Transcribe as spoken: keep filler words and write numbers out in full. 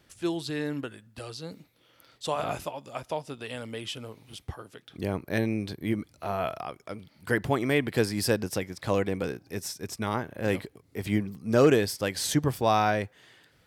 fills in, but it doesn't. So I, I thought I thought that the animation was perfect. Yeah, and you uh, a great point you made, because you said it's like it's colored in, but it, it's it's not. Like yeah. if you notice, like Superfly,